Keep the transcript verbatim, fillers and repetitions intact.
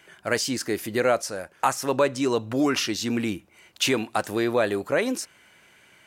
Российская Федерация освободила больше земли, чем отвоевали украинцы,